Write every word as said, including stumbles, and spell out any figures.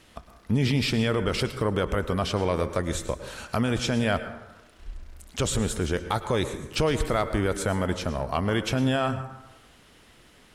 Nič inšie nerobia, všetko robia preto, naša vláda takisto. Američania, čo si myslíš, že ako ich, čo ich trápi viacej Američanov? Američania